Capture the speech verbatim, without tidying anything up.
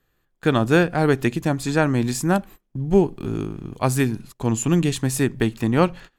kınadı. Elbette ki Temsilciler Meclisi'nden bu e, azil konusunun geçmesi bekleniyor.